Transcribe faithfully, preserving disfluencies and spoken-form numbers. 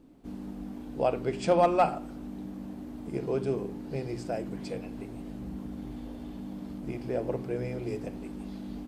వారి భిక్ష వల్ల ఈరోజు నేను ఈ స్థాయికి వచ్చానండి. దీంట్లో ఎవరి ప్రేమేం లేదండి.